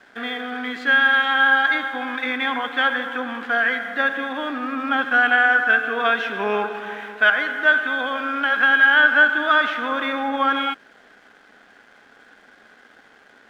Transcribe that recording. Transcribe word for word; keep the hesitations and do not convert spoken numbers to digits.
من نسائكم إن ارتبتم فعدتهن ثلاثة أشهر فعدتهن ثلاثة أشهر